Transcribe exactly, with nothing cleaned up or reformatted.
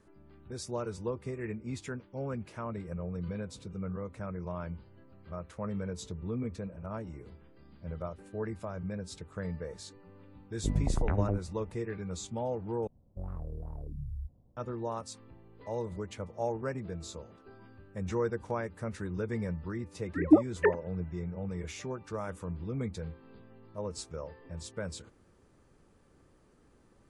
This lot is located in eastern Owen County and only minutes to the Monroe County line, about twenty minutes to Bloomington and I U, and about forty-five minutes to Crane Base. This peaceful lot is located in a small rural other lots, all of which have already been sold. Enjoy the quiet country living and breathtaking views while only being only a short drive from Bloomington, Ellettsville, and Spencer.